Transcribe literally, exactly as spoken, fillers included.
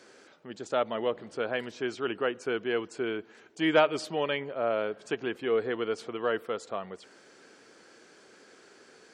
Let me just add my welcome to Hamish. It's really great to be able to do that this morning, uh, particularly if you're here with us for the very first time. With